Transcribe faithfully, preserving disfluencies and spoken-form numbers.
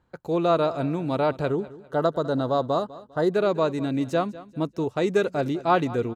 ಕೋಲಾರ ಅನ್ನು ಮರಾಠರು, ಕಡಪದ ನವಾಬ, ಹೈದರಾಬಾದಿನ ನಿಜಾಂ ಮತ್ತು ಹೈದರ್ ಅಲಿ ಆಳಿದರು.